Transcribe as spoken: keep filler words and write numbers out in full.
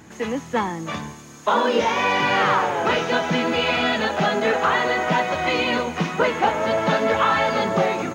In the sun. Oh yeah! Wake up in the Thunder Island, got the feel. Wake up to Thunder Island, where you